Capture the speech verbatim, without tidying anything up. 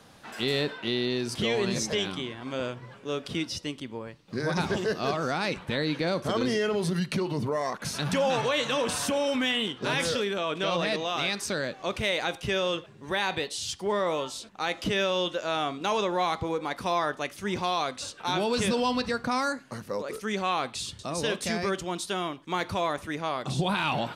It is cute going and stinky. Down. I'm a little cute, stinky boy. Yeah. Wow. All right. There you go. How many animals have you killed with rocks? Don't wait. No, so many. Let's, Actually, though, no, go like ahead, a lot. Answer it. Okay, I've killed rabbits, squirrels. I killed, um, not with a rock, but with my car, like three hogs. I've what was the one with your car? I felt like it. three hogs. Oh, Instead okay. of two birds, one stone. My car, three hogs. Wow.